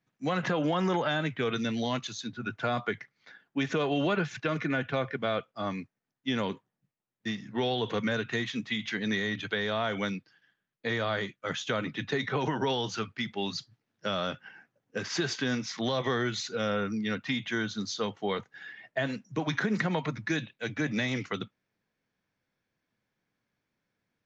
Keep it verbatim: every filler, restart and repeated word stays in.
want to tell one little anecdote and then launch us into the topic. We thought, well, what if Duncan and I talk about, um, you know, the role of a meditation teacher in the age of A I, when A I are starting to take over roles of people's uh, assistants, lovers, uh, you know, teachers, and so forth. And but we couldn't come up with a good a good name for the